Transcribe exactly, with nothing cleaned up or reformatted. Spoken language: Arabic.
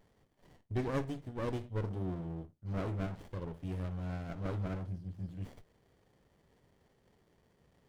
بيبقى دي بتبقى ليك برضو ما أي معنى تشتغلوا فيها، ما ما أي معنى ما تنزلوش